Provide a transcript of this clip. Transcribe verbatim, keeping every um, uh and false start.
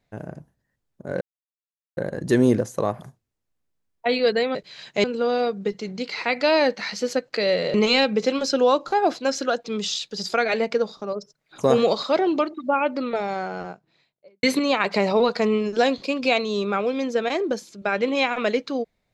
جميلة الصراحة. ايوه دايما اللي هو بتديك حاجه تحسسك آه، ان هي بتلمس الواقع، وفي نفس الوقت مش بتتفرج عليها كده وخلاص. صح. ومؤخرا برضو بعد ما ديزني ع- كان هو كان لاين كينج يعني معمول من زمان، بس بعدين هي عملته